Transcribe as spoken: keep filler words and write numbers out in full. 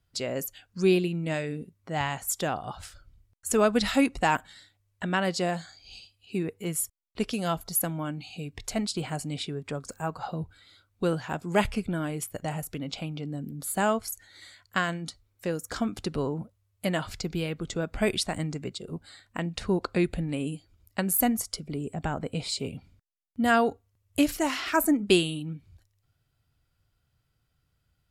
managers really know their staff. So I would hope that a manager who is looking after someone who potentially has an issue with drugs or alcohol will have recognised that there has been a change in them themselves and feels comfortable enough to be able to approach that individual and talk openly and sensitively about the issue. Now, if there hasn't been